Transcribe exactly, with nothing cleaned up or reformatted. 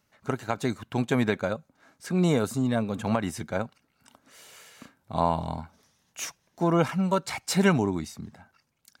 그렇게 갑자기 동점이 될까요? 승리의 여신이라는 건 정말 있을까요? 어, 축구를 한 것 자체를 모르고 있습니다.